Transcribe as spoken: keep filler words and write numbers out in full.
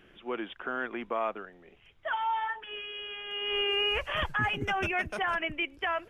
is what is currently bothering me. Tommy! I know you're down in the dumps